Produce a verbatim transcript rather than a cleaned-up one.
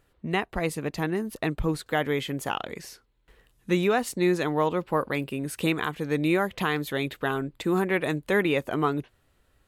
net price of attendance, and post-graduation salaries. The U S News and World Report rankings came after the New York Times ranked Brown two hundred thirtieth among